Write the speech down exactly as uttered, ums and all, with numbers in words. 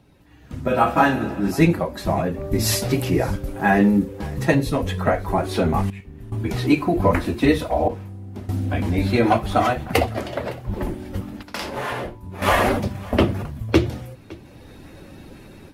But I find that the zinc oxide is stickier and tends not to crack quite so much. Mix equal quantities of magnesium oxide